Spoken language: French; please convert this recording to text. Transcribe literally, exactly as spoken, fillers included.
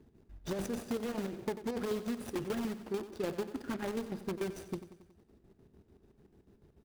J'associerai à mes propos Régis Juanico qui a beaucoup travaillé sur ce dossier.